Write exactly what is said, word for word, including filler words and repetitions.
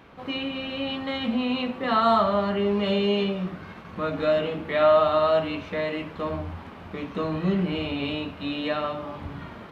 नहीं प्यार में मगर प्यार शर्तों पे तुमने किया।